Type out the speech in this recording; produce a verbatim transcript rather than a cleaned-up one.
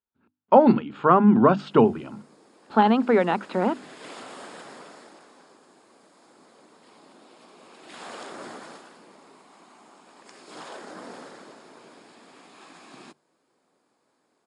Only from Rust-Oleum. Planning for your next trip?